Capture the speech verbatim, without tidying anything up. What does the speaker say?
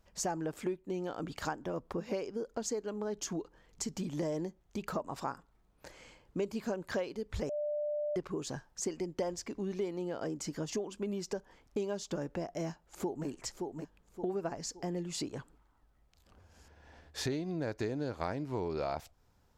samler flygtninge og migranter op på havet og sætter dem retur til de lande, de kommer fra. Men de konkrete planer det på sig. Selv den danske udlændinge- og integrationsminister Inger Støjberg er fåmælt. Ove Weiss analyserer. Scenen er denne regnvåde aften